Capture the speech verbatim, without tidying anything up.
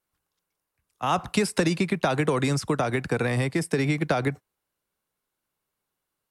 आप किस तरीके की टारगेट ऑडियंस को टारगेट कर रहे हैं, किस तरीके की टारगेट